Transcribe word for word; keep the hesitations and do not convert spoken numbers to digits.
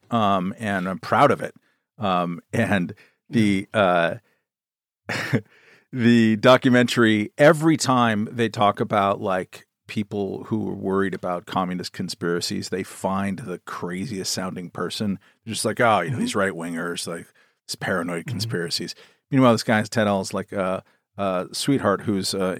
um, and I'm proud of it. Um, and the uh, the documentary, every time they talk about like people who are worried about communist conspiracies, they find the craziest sounding person. They're just like, oh, you know, these right wingers, like these paranoid conspiracies. Mm-hmm. Meanwhile, this guy Ted Ellis, like a uh, uh, sweetheart, who's uh,